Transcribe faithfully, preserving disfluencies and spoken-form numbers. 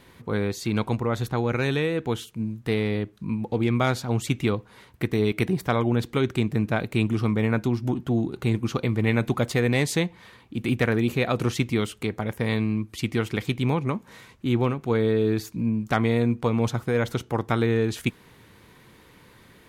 Pues si no compruebas esta U R L, pues te o bien vas a un sitio que te, que te instala algún exploit que intenta que incluso envenena tus tu, que incluso envenena tu caché D N S y te, y te redirige a otros sitios que parecen sitios legítimos, ¿no? Y bueno, pues también podemos acceder a estos portales ficticios